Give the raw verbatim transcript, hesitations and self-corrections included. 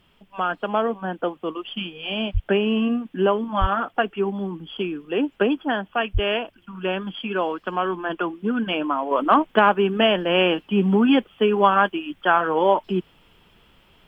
မှာကျမတို့မှန်တုံဆိုလို့ရှိရင်ဘိန်းလုံးဝစိုက်ပျိုးမှုမရှိဘူးလေဘိန်းချံစိုက်တဲ့လူလည်းမရှိတော့ကျမတို့မှန်တုံမြို့နယ်မှာပေါ့နော်ဒါပေမဲ့လည်းဒီမူရစ်စေဝါးဒီကြတော့ဒီ